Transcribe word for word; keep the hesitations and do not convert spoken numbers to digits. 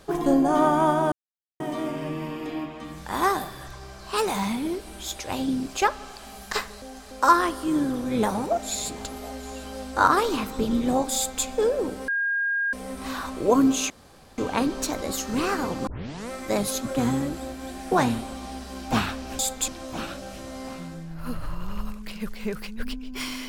The light. Oh, hello, stranger. Are you lost? I have been lost too. Once you enter this realm, there's no way back to back. Okay, okay, okay, okay.